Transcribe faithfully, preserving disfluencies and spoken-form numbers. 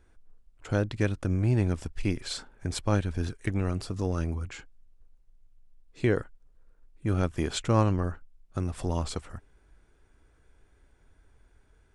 tried to get at the meaning of the piece in spite of his ignorance of the language. Here, you have the astronomer and the philosopher.